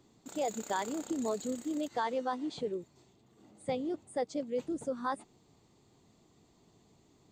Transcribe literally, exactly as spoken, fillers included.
के अधिकारियों की मौजूदगी में कार्यवाही शुरू। संयुक्त सचिव ऋतु सुहास।